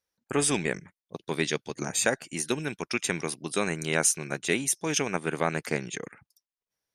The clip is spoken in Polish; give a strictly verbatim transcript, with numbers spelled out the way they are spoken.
Rozumiem — odpowiedział Podlasiak i z dumnym poczuciem rozbudzonej niejasno nadziei spojrzał na wyrwany kędzior.